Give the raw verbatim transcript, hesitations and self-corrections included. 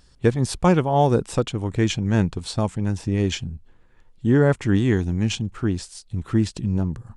Yet in spite of all that such a vocation meant of self-renunciation, year after year the mission priests increased in number.